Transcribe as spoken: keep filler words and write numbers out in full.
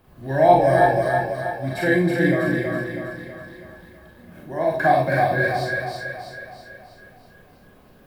We're all right. We train for the Army. We're all combat vets.